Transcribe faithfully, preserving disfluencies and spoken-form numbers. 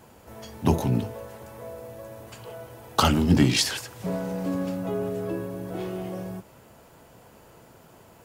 Dokundu. Kalbimi değiştirdi.